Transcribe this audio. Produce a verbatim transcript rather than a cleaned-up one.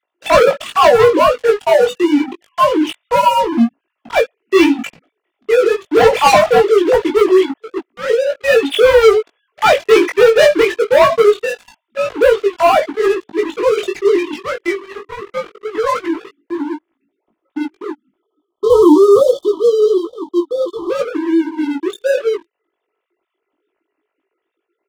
I am powerless at all things. I'm strong. I think. There is no power that is nothing to read. And so, I think that that makes the more sense. That's the five minutes makes the most situations right here when you're on your